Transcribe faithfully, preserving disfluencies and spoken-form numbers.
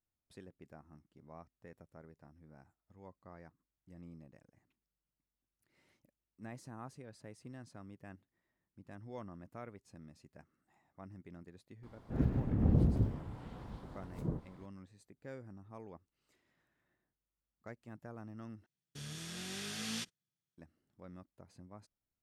Lapsille pitää hankkia vaatteita, tarvitaan hyvää ruokaa ja, ja niin edelleen. Näissä asioissa ei sinänsä ole mitään, mitään huonoa, me tarvitsemme sitä. Vanhempina on tietysti hyvä pitää huolehtia. Kukaan ei, ei luonnollisesti köyhänä halua. Kaikkiaan tällainen on. Voimme ottaa sen vastaan.